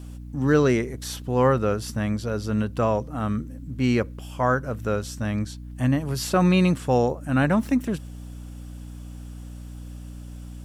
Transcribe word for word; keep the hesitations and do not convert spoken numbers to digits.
really explore those things as an adult, um, be a part of those things. And it was so meaningful, and I don't think there's